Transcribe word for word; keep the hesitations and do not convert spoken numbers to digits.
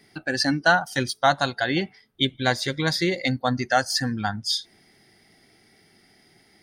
Presenta feldspat alcalí i plagiòclasi en quantitats semblants.